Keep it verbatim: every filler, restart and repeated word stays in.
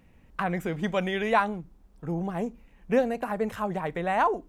อ่านหนังสือพิมพ์วันนี้หรือยังรู้ไหมเรื่องนี้กลายเป็นข่าวใหญ่ไปแล้ว